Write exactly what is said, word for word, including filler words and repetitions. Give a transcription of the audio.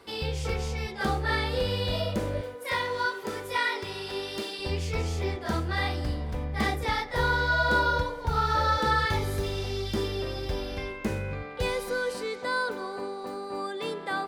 事事都满意，在我夫家里事事都满意，大家都欢喜。耶稣是道路，领导